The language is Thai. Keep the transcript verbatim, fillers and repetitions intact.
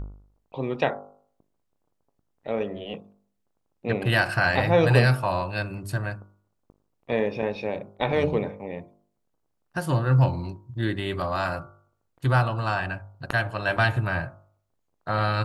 คนรู้จักอะไรอย่างนี้อืมเก็บขยะขายอ่ะถ้าเป็นคุณไม่ได้ก็ขอเงินใช่ไหมเออใช่ใช่อ่ะถ้าเป็นคุณอ่ะอืม ทำไงถ้าสมมติเป็นผมอยู่ดีแบบว่าที่บ้านล้มละลายนะแล้วกลายเป็นคนไร้บ้านขึ้นมาเอ่อ